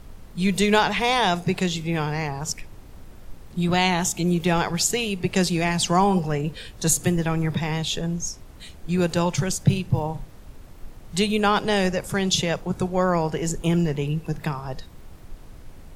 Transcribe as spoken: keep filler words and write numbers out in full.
You do not have because you do not ask. You ask and you do not receive because you ask wrongly to spend it on your passions. You adulterous people, do you not know that friendship with the world is enmity with God?